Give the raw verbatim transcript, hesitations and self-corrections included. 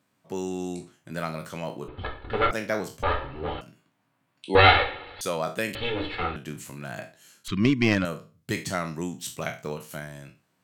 boo, and then I'm gonna come up with. I think that was part one. Right. So I think he was trying to do from that. So me being a big time Roots, Black Thought fan,